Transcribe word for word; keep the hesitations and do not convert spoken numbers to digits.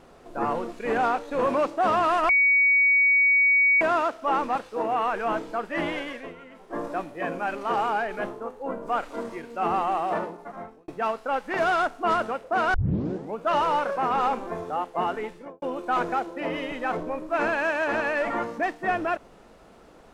Da ubriaco sta a martualho a Sardini, também Merlai messo un bar dirdau. Und ja trazias ma dort Muzarbam, da pali druta Castillas Monfei, Messian Mer